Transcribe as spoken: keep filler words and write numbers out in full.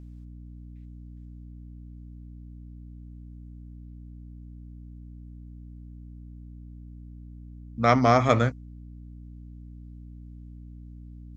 Na marra, né?